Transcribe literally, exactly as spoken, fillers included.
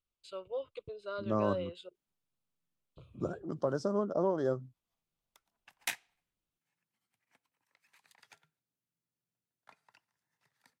¿Sos vos qué pensás acerca No, de no. eso? la- Me parece algo, algo bien.